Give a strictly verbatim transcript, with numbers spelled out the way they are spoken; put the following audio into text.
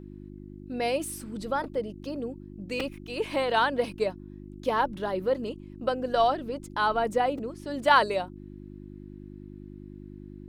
ਮੈਂ ਇਸ ਸੂਝਵਾਨ ਤਰੀਕੇ ਨੂੰ ਦੇਖ ਕੇ ਹੈਰਾਨ ਰਹਿ ਗਿਆ! ਕੈਬ ਡਰਾਈਵਰ ਨੇ ਬੰਗਲੌਰ ਵਿੱਚ ਆਵਾਜਾਈ ਨੂੰ ਸੁਲਝਾ ਲਿਆ!